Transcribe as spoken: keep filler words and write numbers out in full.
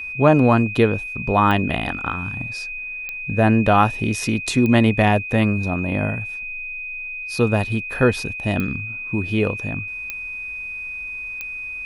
When one giveth the blind man eyes, then doth he see too many bad things on the earth, so that he curseth him who healed him.